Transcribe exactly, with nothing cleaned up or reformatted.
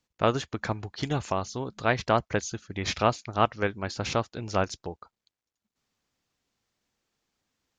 Dadurch bekam Burkina Faso drei Startplätze für die Straßenrad-Weltmeisterschaft in Salzburg.